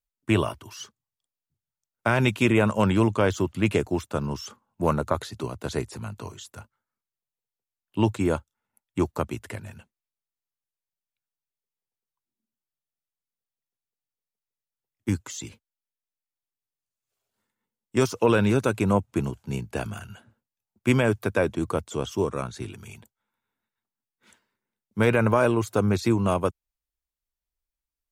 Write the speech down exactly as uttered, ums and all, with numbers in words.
Pilatus. Äänikirjan on julkaissut Like-kustannus vuonna kaksituhattaseitsemäntoista. Lukija Jukka Pitkänen. Yksi. Jos olen jotakin oppinut, niin tämän. Pimeyttä täytyy katsoa suoraan silmiin. Meidän vaellustamme siunaavat